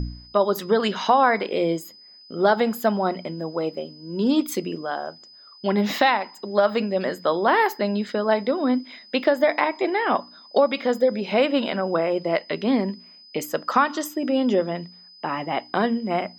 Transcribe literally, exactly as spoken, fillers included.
But what's really hard is loving someone in the way they need to be loved, when in fact, loving them is the last thing you feel like doing because they're acting out or because they're behaving in a way that, again, is subconsciously being driven by that unmet